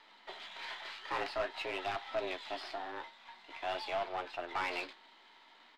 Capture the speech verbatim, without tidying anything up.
kind of sort of tuned it up, putting new pistols in it, because the old one started binding.